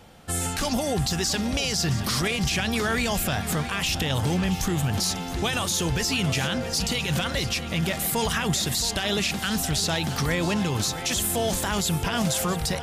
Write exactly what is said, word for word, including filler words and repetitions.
Come home to this amazing great January offer from Ashdale Home Improvements. We're not so busy in Jan, so take advantage and get full house of stylish anthracite grey windows. Just four thousand pounds for up to